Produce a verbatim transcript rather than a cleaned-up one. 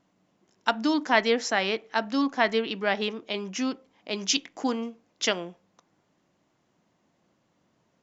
Abdul Kadir Syed Abdul Kadir Ibrahim and and Jit Koon Ch'ng